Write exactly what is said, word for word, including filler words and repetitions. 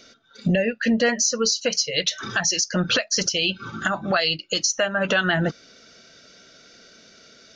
No condenser was fitted as its complexity outweighed its thermodynamic.